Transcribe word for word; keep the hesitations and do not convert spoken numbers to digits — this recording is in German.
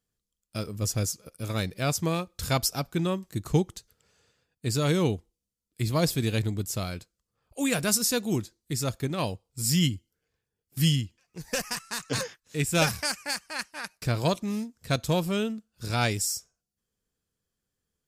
Äh, was heißt rein? Erstmal Traps abgenommen, geguckt. Ich sag, jo, ich weiß, wer die Rechnung bezahlt. Oh ja, das ist ja gut. Ich sag, genau, sie. Wie? Ich sag, Karotten, Kartoffeln, Reis.